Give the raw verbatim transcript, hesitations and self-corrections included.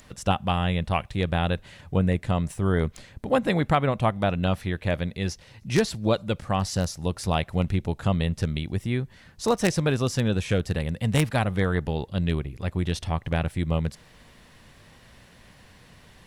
stop by and talk to you about it when they come through. But one thing we probably don't talk about enough here, Kevin, is just what the process looks like when people come in to meet with you. So let's say somebody's listening to the show today and, and they've got a variable annuity, like we just talked about a few moments